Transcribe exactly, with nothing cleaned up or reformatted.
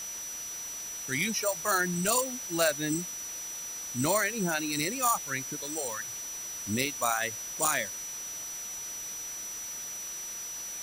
For you shall burn no leaven, nor any honey in any offering to the Lord made by fire.